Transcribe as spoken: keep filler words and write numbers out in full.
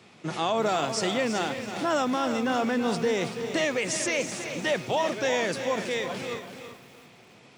Ahora se llena nada más ni nada menos de T V C Deportes, porque